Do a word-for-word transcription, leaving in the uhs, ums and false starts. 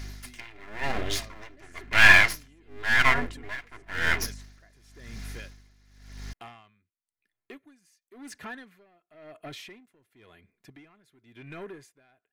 rules the best matter to performance. Staying fit. Um, it was it was kind of a, a, a shameful feeling, to be honest with you, to notice that